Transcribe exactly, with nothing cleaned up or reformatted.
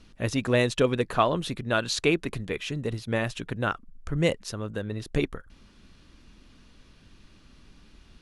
As he glanced over the columns, he could not escape the conviction that his master could not permit some of them in his paper.